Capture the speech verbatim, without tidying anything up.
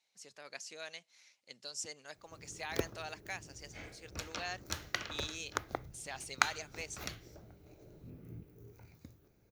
ciertas ocasiones, entonces no es como que se haga en todas las casas, se hace en un cierto lugar y se hace varias veces.